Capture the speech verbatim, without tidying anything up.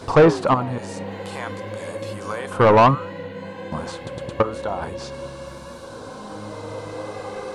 Placed on his camp bed, he lay for a long time with closed eyes.